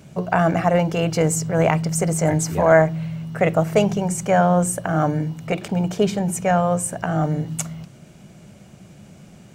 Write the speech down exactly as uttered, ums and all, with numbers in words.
Um, how to engage as really active citizens yeah. for critical thinking skills, um, good communication skills, um,